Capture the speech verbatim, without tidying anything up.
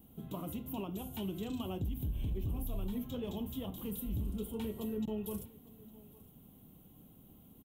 Les parasites font la merde, on devient maladif. Et je pense à la mif que les rendre fiers précis, juste le sommet comme les Mongols.